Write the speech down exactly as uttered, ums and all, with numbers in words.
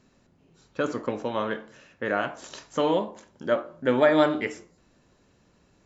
just to confirm ah wait wait ah so the the white one is